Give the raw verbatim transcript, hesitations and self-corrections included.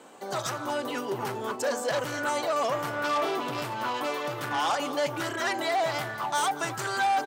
تعمدوا تزرنا يوم عينك رني عبد الله